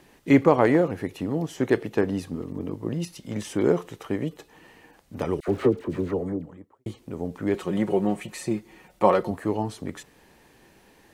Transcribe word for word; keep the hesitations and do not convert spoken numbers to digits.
Et par ailleurs, effectivement, ce capitalisme monopoliste, il se heurte très vite, dans le fait que désormais les prix ne vont plus être librement fixés par la concurrence, mais que